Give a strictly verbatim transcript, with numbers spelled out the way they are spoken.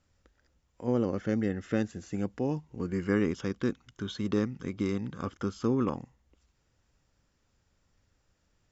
all our family and friends in Singapore will be very excited to see them again after so long